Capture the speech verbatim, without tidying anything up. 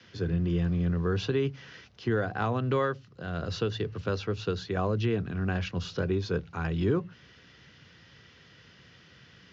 at Indiana University, Kira Allendorf, uh, Associate Professor of Sociology and International Studies at I U.